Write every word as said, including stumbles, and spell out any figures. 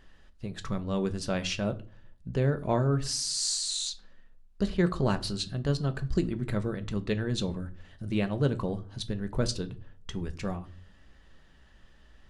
thinks Twemlow with his eyes shut. There are s... But here collapses and does not completely recover until dinner is over, and the analytical has been requested to withdraw.